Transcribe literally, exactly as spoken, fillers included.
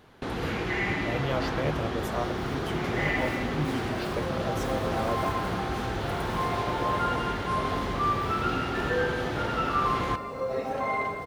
Ein Jahr später befahren viele Typen auch die üblichen Strecken als Regionalbahn.